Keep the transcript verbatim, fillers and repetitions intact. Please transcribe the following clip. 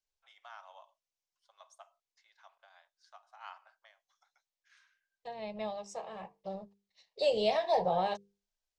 ดีมากครับอ่ะสำหรับสัตว์ที่ทำได้สะสะอาดนะแมวใช่แมวก็สะอาดเนาะอย่างนี้ถ้าเกิดแบบว่าใช่